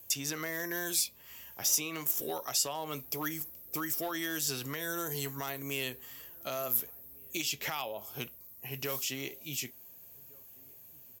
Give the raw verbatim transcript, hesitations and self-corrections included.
He's a Mariners. I seen him four. I saw him in three, three, four years as a Mariner. He reminded me of, of Ishikawa, Hidoshi Ishikawa.